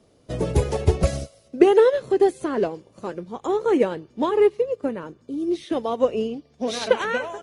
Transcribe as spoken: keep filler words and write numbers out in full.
به نام خدا سلام خانم ها آقایان، معرفی میکنم این شما و این هنرمندان